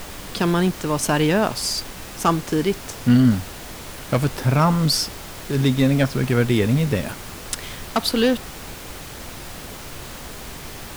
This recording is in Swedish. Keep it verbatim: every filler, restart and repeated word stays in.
kan man inte vara seriös samtidigt. Mm. Ja, för trams, det ligger en ganska mycket värdering i det. Absolut.